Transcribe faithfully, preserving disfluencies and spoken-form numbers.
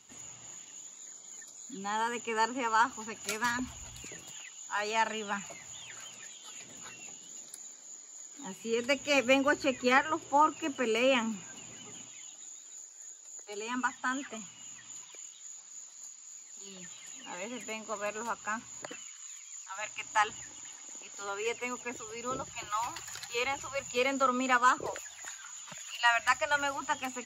Nada de quedarse abajo, se quedan ahí arriba. Así es de que vengo a chequearlos porque pelean. Pelean bastante. Y a veces vengo a verlos acá. A ver qué tal. Y todavía tengo que subir unos que no quieren subir, quieren dormir abajo. Y la verdad que no me gusta que se